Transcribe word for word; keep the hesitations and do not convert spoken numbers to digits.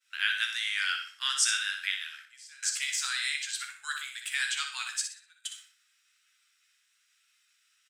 at, at the um, onset of the pandemic. He says Case I H has been working to catch up on its inventory.